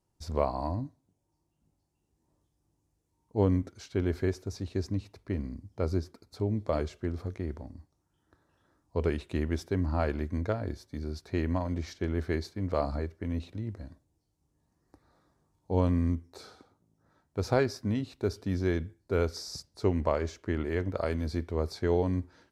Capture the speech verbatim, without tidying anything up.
es wahr und stelle fest, dass ich es nicht bin. Das ist zum Beispiel Vergebung. Oder ich gebe es dem Heiligen Geist, dieses Thema, und ich stelle fest, in Wahrheit bin ich Liebe. Und das heißt nicht, dass, diese, dass zum Beispiel irgendeine Situation